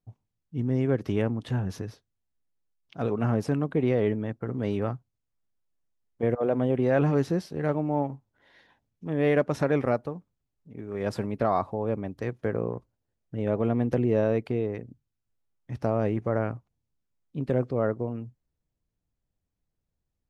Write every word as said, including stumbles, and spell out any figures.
y me divertía muchas veces. Algunas veces no quería irme, pero me iba. Pero la mayoría de las veces era como, me voy a ir a pasar el rato y voy a hacer mi trabajo, obviamente, pero me iba con la mentalidad de que estaba ahí para interactuar con,